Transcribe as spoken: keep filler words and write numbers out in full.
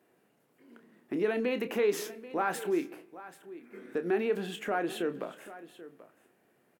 And yet I made the case last week that many of us try to serve both.